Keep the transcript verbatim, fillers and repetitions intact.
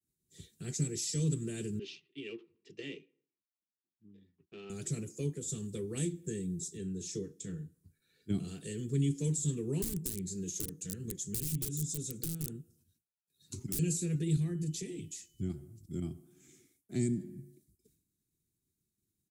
And I try to show them that in the, you know, today. Uh, I try to focus on the right things in the short term. Yeah. Uh, and when you focus on the wrong things in the short term, which many businesses have done, yeah. then it's going to be hard to change. Yeah, yeah. And